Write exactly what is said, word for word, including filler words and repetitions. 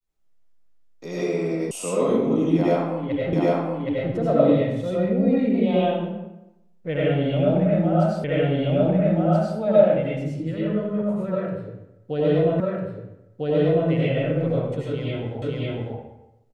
Eh, soy muy liviano, liviano. Escúchalo bien, soy muy liviano, pero mi nombre es más, pero mi nombre es más fuerte. Ni siquiera es un nombre fuerte. Puede, man- puede mantenerme por mucho tiempo, tiempo.